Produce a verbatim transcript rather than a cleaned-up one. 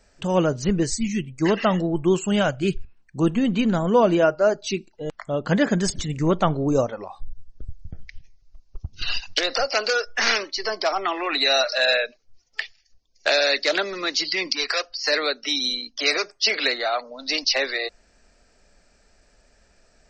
thola zimbe siju gyo tangu do sonya di godun di nang lo ya da chi khande khande chi gyo tangu ya la ta tanda chita jaga nang lo ya eh janam me chidin gekap serva di gekap chigle ya ngunjin cheve